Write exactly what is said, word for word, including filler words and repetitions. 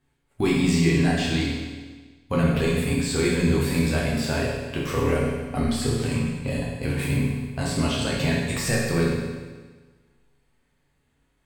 way easier naturally when I'm playing things. So even though things are inside the program, I'm still playing, yeah, everything as much as I can, except when